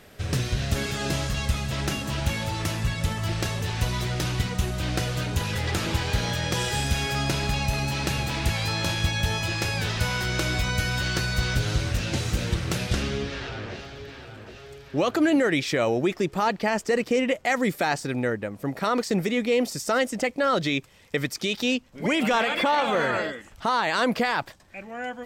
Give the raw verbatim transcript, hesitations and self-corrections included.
Welcome to Nerdy Show, a weekly podcast dedicated to every facet of nerddom, from comics and video games to science and technology. If it's geeky, we've got it covered. Hi, I'm Cap. And wherever